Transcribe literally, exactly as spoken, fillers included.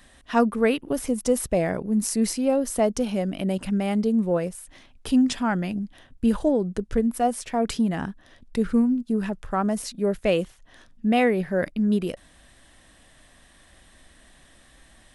How great was his despair when Soussio said to him in a commanding voice, "King Charming, behold the Princess Troutina, to whom you have promised your faith. Marry her immediately."